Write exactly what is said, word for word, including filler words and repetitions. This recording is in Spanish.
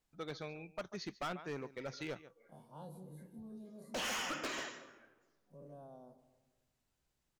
que son participantes de lo que él hacía. Ajá, sí, eso como yo lo por la